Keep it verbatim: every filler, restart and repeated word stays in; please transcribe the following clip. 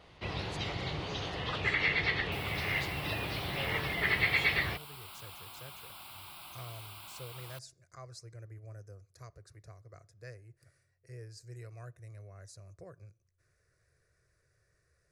et cetera. Um, so, I mean, that's obviously going to be one of the topics we talk about today, is video marketing and why it's so important.